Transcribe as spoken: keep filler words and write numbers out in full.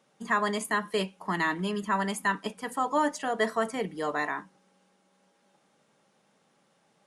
نمیتوانستم فکر کنم، نمیتوانستم اتفاقات را به خاطر بیاورم.